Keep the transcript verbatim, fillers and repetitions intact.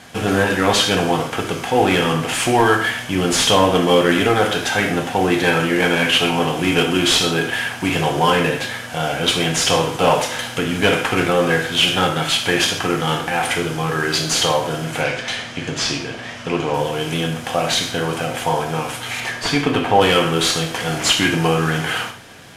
And then you're also going to want to put the pulley on before you install the motor. You don't have to tighten the pulley down. You're going to actually want to leave it loose so that we can align it uh, as we install the belt. But you've got to put it on there because there's not enough space to put it on after the motor is installed. And in fact, you can see that it'll go all the way to the end of the plastic there without falling off. So you put the pulley on loosely and screw the motor in.